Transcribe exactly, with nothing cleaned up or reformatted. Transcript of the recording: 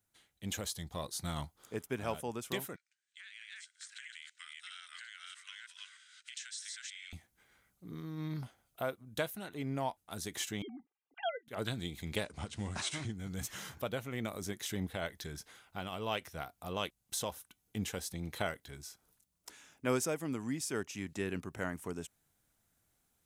interesting parts now. It's been helpful, uh, this role? Different. Mm, uh, definitely not as extreme. I don't think you can get much more extreme than this, but definitely not as extreme characters. And I like that. I like soft, interesting characters. Now, aside from the research you did in preparing for this,